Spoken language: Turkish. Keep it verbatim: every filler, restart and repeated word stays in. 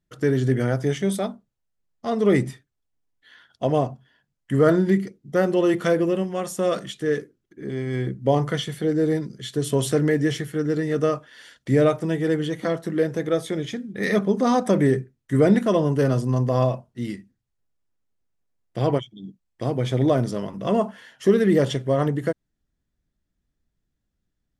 kırk derecede bir hayat yaşıyorsan Android. Ama güvenlikten dolayı kaygıların varsa işte e, banka şifrelerin, işte sosyal medya şifrelerin ya da diğer aklına gelebilecek her türlü entegrasyon için e, Apple daha tabii güvenlik alanında en azından daha iyi. Daha başarılı. Daha başarılı aynı zamanda. Ama şöyle de bir gerçek var. Hani birkaç